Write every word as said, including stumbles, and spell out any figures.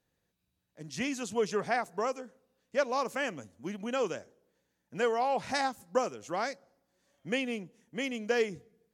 And Jesus was your half-brother. He had a lot of family. We, we know that. And they were all half-brothers, right? Meaning, meaning they,